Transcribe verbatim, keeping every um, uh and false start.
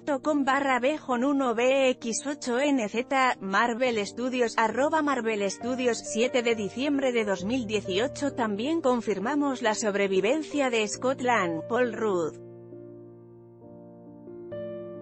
com barra bejon uno b x ocho n z, Marvel Studios, arroba Marvel Studios, siete de diciembre de dos mil dieciocho. También confirmamos la sobrevivencia de Scott Lang, Paul Rudd.